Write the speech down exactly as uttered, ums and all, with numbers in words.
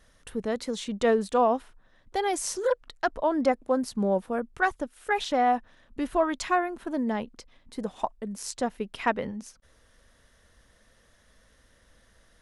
with her till she dozed off. Then I slipped up on deck once more for a breath of fresh air before retiring for the night to the hot and stuffy cabins.